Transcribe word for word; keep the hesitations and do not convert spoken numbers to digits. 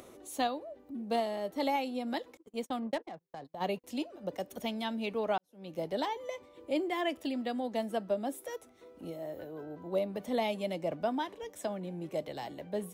ሰው በተለያየ መልክ የሰውን ደም ያፈሳል ዳይሬክትሊም በቀጥተኛም ሄዶ ራሱም ይገድላል ኢንዳይሬክትሊም ደግሞ ገንዘብ በመስጠት ወይም በተለያየ ነገር በማድረግ ሰውን የሚገድላል በዚህ